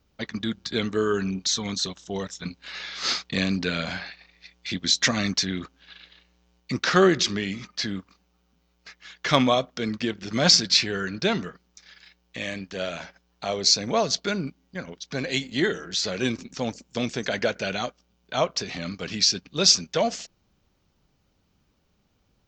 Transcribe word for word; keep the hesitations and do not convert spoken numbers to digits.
I can do timber and so on and so forth. And, and uh, he was trying to encourage me to come up and give the message here in Denver. And uh, I was saying, well, it's been, you know, it's been eight years. I didn't, don't, don't think I got that out, out to him, but he said, listen, don't